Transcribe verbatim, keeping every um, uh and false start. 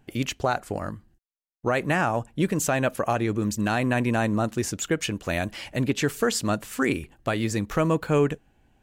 each platform. Right now, you can sign up for Audioboom's nine ninety-nine monthly subscription plan and get your first month free by using promo code